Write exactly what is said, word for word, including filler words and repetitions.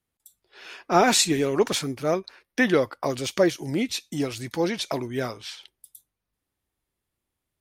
A Àsia i a l'Europa central té lloc als espais humits i als dipòsits al·luvials.